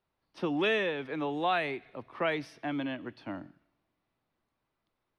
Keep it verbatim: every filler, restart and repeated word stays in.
to live in the light of Christ's imminent return.